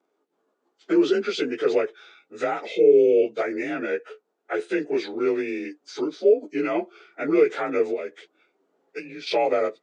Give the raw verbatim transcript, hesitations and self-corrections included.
it was interesting because like that whole dynamic, I think, was really fruitful, you know, and really kind of like, you saw that